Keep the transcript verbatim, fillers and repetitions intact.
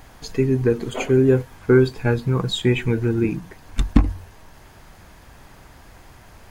stated that Australia First has no association with the league.